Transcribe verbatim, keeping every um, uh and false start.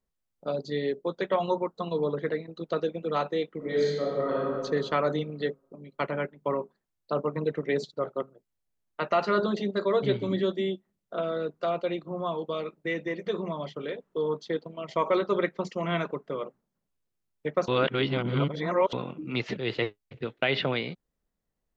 আহ, যে প্রত্যেকটা অঙ্গ প্রত্যঙ্গ বলো, সেটা কিন্তু তাদের কিন্তু রাতে একটু রেস্ট দরকার হয়, হচ্ছে সারাদিন যে তুমি খাটাখাটনি করো তারপর কিন্তু একটু রেস্ট দরকার হয়। আর তাছাড়া তুমি চিন্তা করো যে হুম তুমি হুম। যদি আহ, তাড়াতাড়ি ঘুমাও বা দে- দেরিতে ঘুমাও আসলে, তো হচ্ছে তোমার সকালে তো ব্রেকফাস্ট মনে হয় না করতে পারো। ব্রেকফাস্ট ও আর ওই যে মিস হয়ে যায় তো প্রায় সময়।